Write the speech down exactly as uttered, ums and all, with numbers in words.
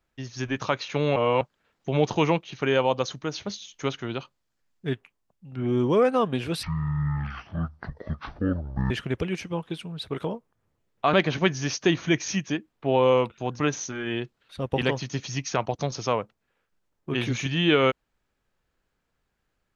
Ils faisaient des tractions euh, pour montrer aux gens qu'il fallait avoir de la souplesse. Je sais pas si tu vois ce que je veux dire. Et, euh, ouais, ouais, non, mais je vois, c'est- mais je connais pas le youtubeur en question, il s'appelle comment? Ah mec, à chaque fois ils disaient stay flexi, tu sais, pour euh, pour dire et, C'est et important. l'activité physique c'est important, c'est ça ouais. Et Ok, je me ok. suis dit, euh,